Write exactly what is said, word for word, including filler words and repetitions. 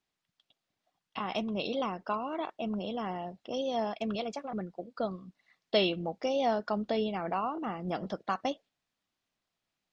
À, em nghĩ là có đó, em nghĩ là cái ờ, em nghĩ là chắc là mình cũng cần tìm một cái ờ, công ty nào đó mà nhận thực tập ấy.